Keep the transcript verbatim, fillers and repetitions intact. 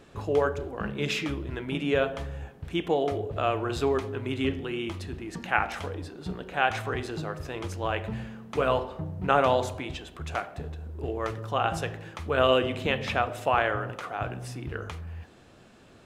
court or an issue in the media, people uh, resort immediately to these catchphrases. And the catchphrases are things like, well, not all speech is protected, or the classic, well, you can't shout fire in a crowded theater.